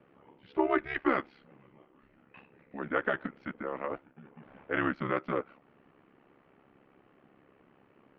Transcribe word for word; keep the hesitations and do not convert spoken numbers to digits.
You stole my defense! Boy, that guy couldn't sit down, huh? Anyway, so that's a...